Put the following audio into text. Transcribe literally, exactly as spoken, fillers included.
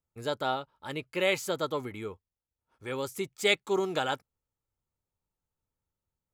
जाता आनी क्रॅश जाता तो व्हिडियो. वेवस्थीत चॅक करून घालात.